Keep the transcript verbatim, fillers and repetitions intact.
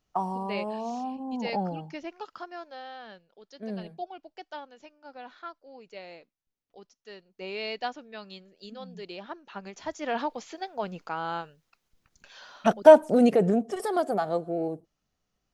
아. 근데 이제 어. 그렇게 생각하면은 어쨌든 간에 음. 뽕을 뽑겠다는 생각을 하고 이제 어쨌든 네다섯 명인 음. 인원들이 한 방을 차지를 하고 쓰는 거니까 어, 가깝우니까 눈 뜨자마자 나가고